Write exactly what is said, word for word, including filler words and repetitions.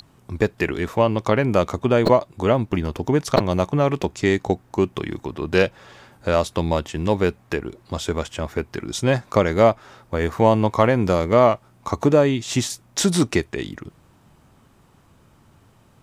ベッテル エフワン のカレンダー拡大はグランプリの特別感がなくなると警告ということで、アストンマーチンのベッテル、まあ、セバスチャン・フェッテルですね。彼が エフワン のカレンダーが拡大し続けている。